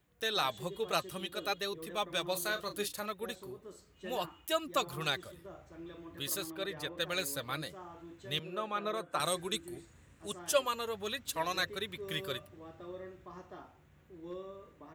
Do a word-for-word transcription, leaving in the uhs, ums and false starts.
ତେ ଲାଭକୁ ପ୍ରାଥମିକତା ଦେଉଥିବା ବ୍ୟବସାୟ ପ୍ରତିଷ୍ଠାନଗୁଡ଼ିକୁ ମୁଁ ଅତ୍ୟନ୍ତ ଘୃଣା କରେ, ବିଶେଷ କରି ଯେତେବେଳେ ସେମାନେ ନିମ୍ନମାନର ତାରଗୁଡ଼ିକୁ ଉଚ୍ଚମାନର ବୋଲି ଛଳନା କରି ବିକ୍ରି କରି